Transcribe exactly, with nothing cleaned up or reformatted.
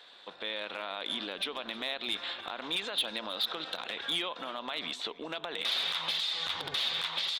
Per il giovane Merli Armisa ci andiamo ad ascoltare Io non ho mai visto una balena.